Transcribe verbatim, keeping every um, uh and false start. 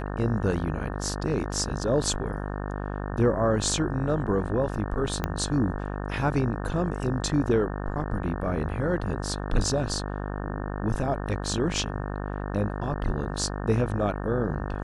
In the United States, as elsewhere, there are a certain number of wealthy persons who, having come into their property by inheritance, possess, without exertion, an opulence they have not earned.